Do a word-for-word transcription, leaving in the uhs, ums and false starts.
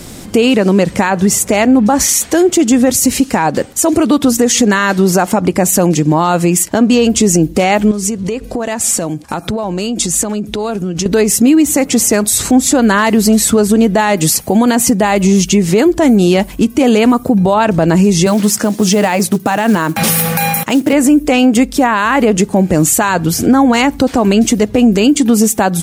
inteira no mercado externo bastante diversificada. São produtos destinados à fabricação de móveis, ambientes internos e decoração. Atualmente são em torno de dois mil e setecentos funcionários em suas unidades, como nas cidades de Ventania e Telêmaco Borba, na região dos Campos Gerais do Paraná. A empresa entende que a área de compensados não é totalmente dependente dos Estados